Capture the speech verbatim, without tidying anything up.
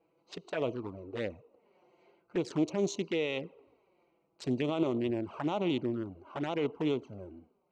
십자가 죽음인데, 그래서 성찬식의 진정한 의미는 하나를 이루는, 하나를 보여주는